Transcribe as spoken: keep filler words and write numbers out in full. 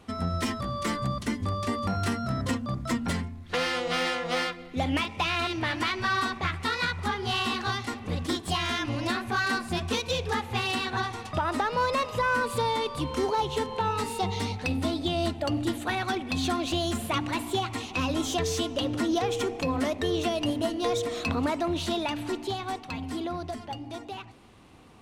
Le matin, ma maman partant la première me dit: tiens mon enfant, ce que tu dois faire pendant mon absence, tu pourrais, je pense, réveiller ton petit frère, lui changer sa brassière, aller chercher des brioches pour le déjeuner des mioches. Prends-moi donc chez la fruitière trois kilos de pommes de terre.